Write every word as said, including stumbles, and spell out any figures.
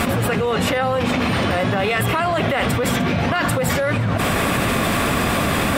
It's like a little challenge, and uh, yeah, it's kind of like that twist, not Twister.